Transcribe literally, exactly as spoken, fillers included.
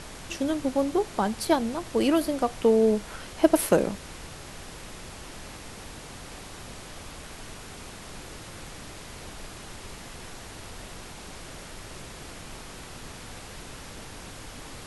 주는 부분도 많지 않나? 뭐 이런 생각도 해봤어요.